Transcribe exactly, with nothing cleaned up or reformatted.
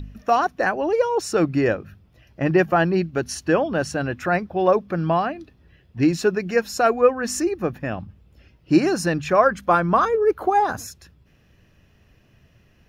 thought, that will he also give. And if I need but stillness and a tranquil open mind, these are the gifts I will receive of him. He is in charge by my request.